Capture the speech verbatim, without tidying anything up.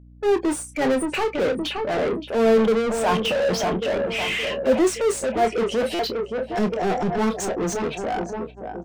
this kind of package, right? Or a little satchel or something. But this was like a gift, like a, a box that was gift wrapped.